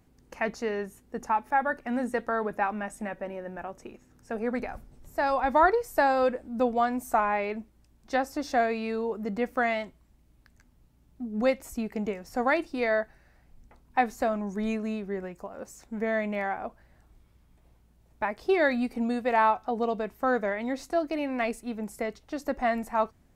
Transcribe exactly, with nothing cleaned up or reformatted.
catches the top fabric and the zipper without messing up any of the metal teeth. So here we go. So I've already sewed the one side just to show you the different widths you can do. So right here, I've sewn really, really close, very narrow. Back here, you can move it out a little bit further and you're still getting a nice even stitch. Just depends how